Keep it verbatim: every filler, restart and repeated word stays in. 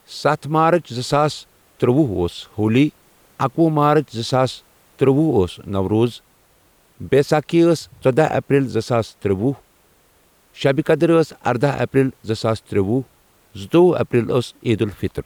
ستھ مارٕچ زٕ ساس ترٛۆوُہ اوس ہولی، اکوُہ مارٕچ زٕ ساس ترٛۆوُہ اوس نوروز، بیساکھی ٲس ژۄدہ اپریل زٕ ساس ترٛۆوُہ، شب قدر ٲس ارداہ اپریل زٕ ساس ترٛۆوُہ، زٕتووُہ اپریل ٲس عید الفطر۔